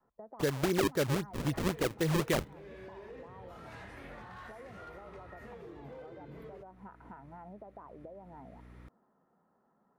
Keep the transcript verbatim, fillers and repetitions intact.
चड्डी में कभी खींची करते हैं क्या?หางานให้จะจ่ายได้ยังไงอ่ะ